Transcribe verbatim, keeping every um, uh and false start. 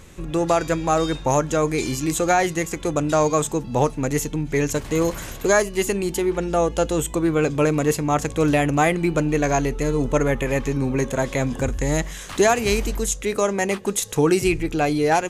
दो बार जंप मारोगे पहुंच जाओगे इजीली। सो गाइस देख सकते हो बंदा होगा उसको बहुत मज़े से तुम पेल सकते हो। तो गाइस जैसे नीचे भी बंदा होता तो उसको भी बड़े बड़े मज़े से मार सकते हो। लैंड माइन भी बंदे लगा लेते हैं तो ऊपर बैठे रहते नूबड़े तरह कैंप करते हैं। तो यार यही थी कुछ ट्रिक और मैंने कुछ थोड़ी सी ट्रिक लाई है यार।